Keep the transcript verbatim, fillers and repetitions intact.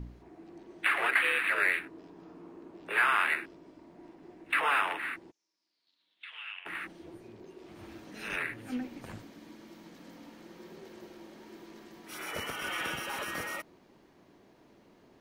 twenty-three, nine, twelve, twelve, six,